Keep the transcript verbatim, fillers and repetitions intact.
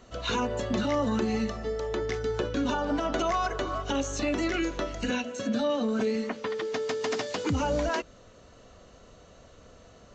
হাত ধরে ভাবনা তোর আসছে দিন রাত ধরে ভাল